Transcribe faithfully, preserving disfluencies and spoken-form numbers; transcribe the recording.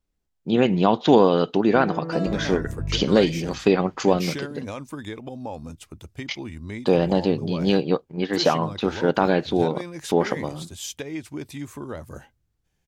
因为你要做独立站的话，肯定是品类已经非常专了，对不对？对，那就你你有你是想就是大概做做什么？